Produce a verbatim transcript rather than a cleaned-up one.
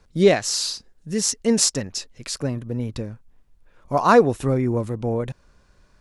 "Yes, this instant," exclaimed Benito, "or I will throw you overboard."